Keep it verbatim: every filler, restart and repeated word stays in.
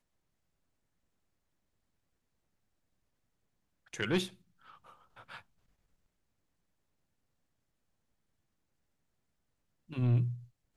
Natürlich. Mhm.